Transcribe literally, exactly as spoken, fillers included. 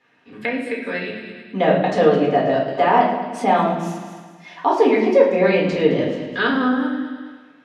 No, I totally get that, though. That sounds also, your kids are very intuitive. Uh-huh.